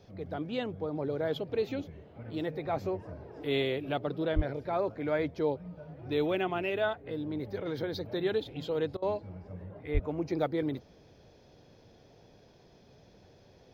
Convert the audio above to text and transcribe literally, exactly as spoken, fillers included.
que también podemos lograr esos precios, y en este caso eh, la apertura de mercados, que lo ha hecho de buena manera el Ministerio de Relaciones Exteriores y sobre todo eh, con mucho hincapié el Ministerio.